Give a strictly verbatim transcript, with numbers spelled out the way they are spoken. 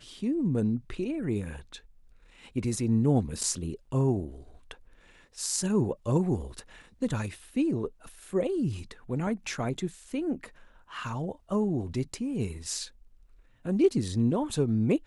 human period. It is enormously old, so old that I feel afraid when I try to think how old it is. And it is not a mi-